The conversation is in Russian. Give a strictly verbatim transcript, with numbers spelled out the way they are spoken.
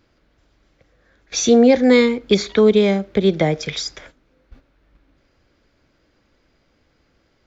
всемирная история предательств